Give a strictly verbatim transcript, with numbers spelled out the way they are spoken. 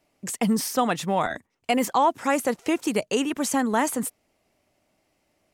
and so much more. And is all priced at fifty to eighty percent less than